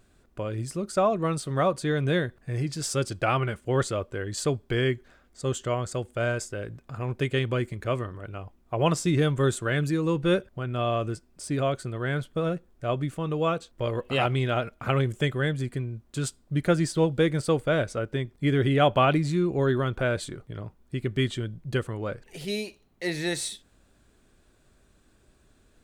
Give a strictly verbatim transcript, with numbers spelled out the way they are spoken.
But he's looked solid running some routes here and there. And he's just such a dominant force out there. He's so big, so strong, so fast that I don't think anybody can cover him right now. I want to see him versus Ramsey a little bit when uh, the Seahawks and the Rams play. That'll be fun to watch. But, yeah. I mean, I, I don't even think Ramsey can, just because he's so big and so fast. I think either he outbodies you or he runs past you. You know, he can beat you in a different way. He is just